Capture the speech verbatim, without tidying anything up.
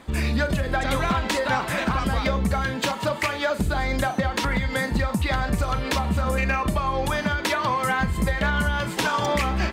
You dread that you antenna, and now your contract, so from your sign that the agreement you can't turn back. So we no bow, we no your and stead or us now.